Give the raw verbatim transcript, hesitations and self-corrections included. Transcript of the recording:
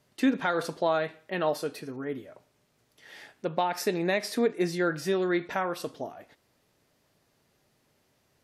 to the power supply and also to the radio. The box sitting next to it is your auxiliary power supply.